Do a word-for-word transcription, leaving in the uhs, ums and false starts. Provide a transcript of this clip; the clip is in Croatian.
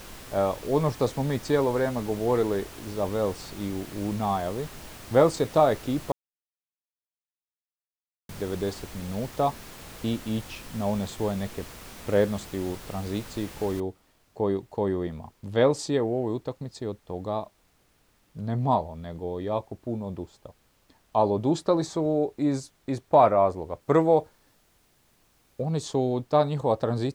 Ono što smo mi cijelo vrijeme govorili za Vels i u, u najavi, Vels je ta ekipa devedeset minuta i ići na one svoje neke prednosti u tranziciji koju, koju, koju ima. Vels je u ovoj utakmici od toga ne malo, nego jako puno odustao. Ali odustali su iz, iz par razloga. Prvo, oni su, ta njihova tranzicija